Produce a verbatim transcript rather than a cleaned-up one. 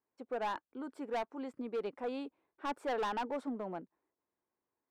मानसिफोरा लुथिग्रा पुलिसनि बेरेखायै हाथियार लाना गसंदोंमोन।